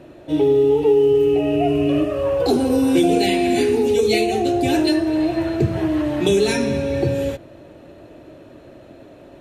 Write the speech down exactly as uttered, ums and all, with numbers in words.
Đừng có đàn hát không vô dây đâu tức chết á. mười lăm